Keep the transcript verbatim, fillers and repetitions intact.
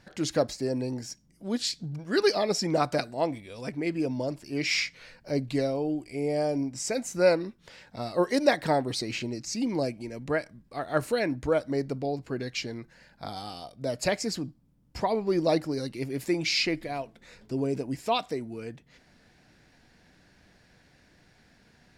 Directors Cup standings, which really honestly not that long ago, like maybe a month-ish ago. And since then, uh, or in that conversation, it seemed like, you know, Brett, our, our friend Brett made the bold prediction uh, that Texas would probably likely, like if, if things shake out the way that we thought they would,